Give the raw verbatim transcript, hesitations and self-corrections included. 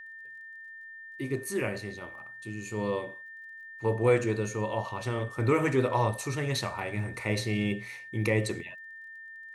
一个自然现象吧，就是说，我不会觉得说，哦，好像很多人会觉得，哦，出生一个小孩应该很开心，应该怎么样？